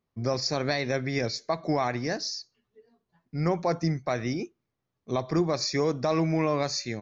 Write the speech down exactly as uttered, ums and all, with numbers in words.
del Servei de Vies Pecuàries no pot impedir l'aprovació de l'homologació.